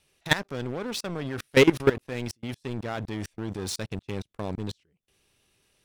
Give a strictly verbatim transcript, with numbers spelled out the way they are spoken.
happened, what are some of your favorite things you've seen God do through the Second Chance Prom ministry?